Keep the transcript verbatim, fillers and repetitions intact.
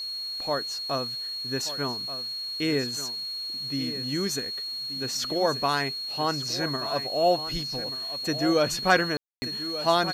parts of this parts film of is this film the is music, the, the score music, by Hans Zimmer, by of all Hans people, of to all do a Spider-Man. Hans